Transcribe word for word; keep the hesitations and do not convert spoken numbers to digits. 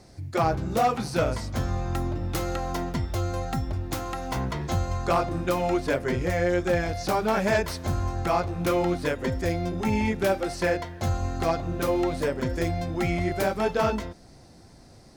God loves us. God knows every hair that's on our heads. God knows everything we've ever said. God knows everything we've ever done.